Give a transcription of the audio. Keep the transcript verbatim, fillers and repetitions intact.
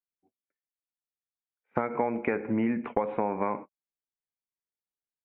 cinquante-quatre mille trois cent vingt.